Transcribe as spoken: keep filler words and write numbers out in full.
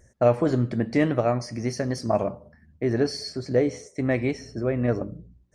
ɣef wudem n tmetti nebɣa seg idisan-is merra: idles, tutlayt, timagit d wayen-nniḍen.